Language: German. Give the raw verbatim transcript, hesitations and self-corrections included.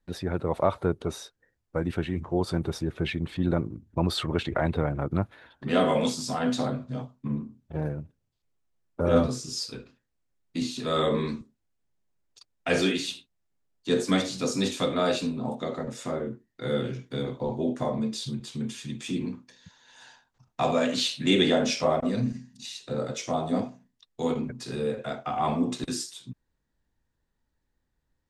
dass sie halt darauf achtet, dass, weil die verschieden groß sind, dass sie verschieden viel dann, man muss es schon richtig einteilen halt, ne? Ja, man muss es einteilen, ja. Hm. Ja, ja. Ja, Äh, das ist, ich, ähm, also ich, jetzt möchte ich das nicht vergleichen, auf gar keinen Fall, äh, äh, Europa mit, mit, mit Philippinen. Aber ich lebe ja in Spanien, ich, äh, als Spanier. Und äh, Armut ist